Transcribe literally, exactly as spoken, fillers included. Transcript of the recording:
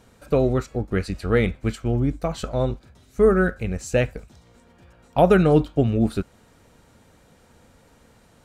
leftovers or grassy terrain, which we will touch on further in a second. Other notable moves that